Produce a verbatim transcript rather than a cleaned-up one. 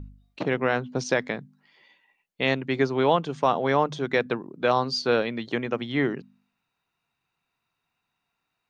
kilograms per second. And because we want to find, we want to get the, the answer in the unit of years.